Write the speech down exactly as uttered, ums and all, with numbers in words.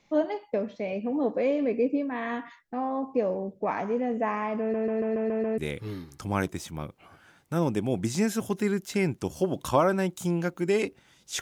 hơn ấy, kiểu sẽ không hợp với mấy cái phim mà nó kiểu quá gì là dài rồi で泊まれてしまう。なのでもうビジネスホテルチェーンとほぼ変わらない金額で宿